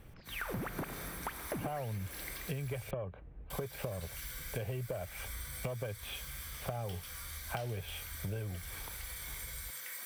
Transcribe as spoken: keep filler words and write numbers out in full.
Llawn, un gellog, chwitffordd, Deheubarth, Roberts, Thaw, Hawys, Dduw.